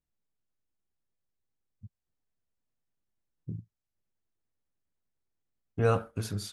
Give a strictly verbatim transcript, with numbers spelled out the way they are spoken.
Ja, ist es.